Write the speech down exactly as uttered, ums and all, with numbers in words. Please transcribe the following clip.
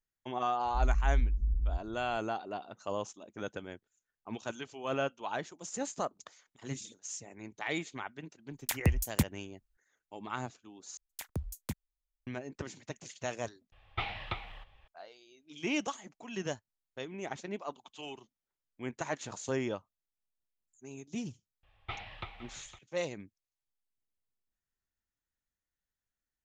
ما انا حامل. فقال لها لا لا خلاص، لا كده تمام. قاموا خلفوا ولد وعايشوا. بس يا اسطى معلش، بس يعني انت عايش مع بنت، البنت دي عيلتها غنيه او معاها فلوس، ما انت مش محتاج تشتغل. أي- ليه ضحي بكل ده؟ فاهمني؟ عشان يبقى دكتور وينتحل شخصيه؟ يعني ليه؟ مش فاهم.